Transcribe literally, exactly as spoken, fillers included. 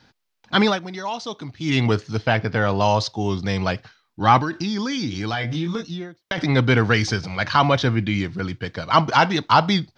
I mean, like when you're also competing with the fact that there are law schools named like Robert E. Lee, like you look, you're expecting a bit of racism. Like how much of it do you really pick up? I'm, I'd be, I'd be,